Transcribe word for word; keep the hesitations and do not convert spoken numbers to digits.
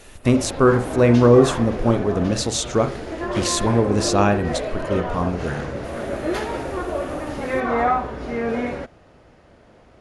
A faint spurt of flame rose from the point where the missile struck. He swung over the side and was quickly upon the ground.